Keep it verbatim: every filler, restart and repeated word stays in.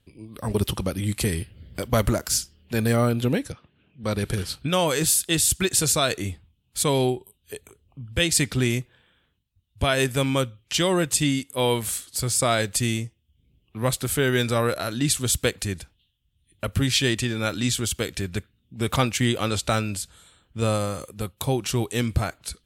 I'm going to talk about the U K, by blacks than they are in Jamaica by their peers. No, it's it's split society. So basically, by the majority of society, Rastafarians are at least respected, appreciated, and at least respected. The the country understands the the cultural impact